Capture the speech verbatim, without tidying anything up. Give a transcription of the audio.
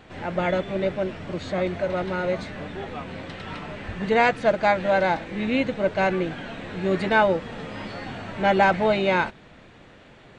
આ બાળકોને પણ પ્રોત્સાહિત કરવામાં આવે છે। ગુજરાત સરકાર દ્વારા વિવિધ પ્રકારની યોજનાઓના લાભો અહીંયા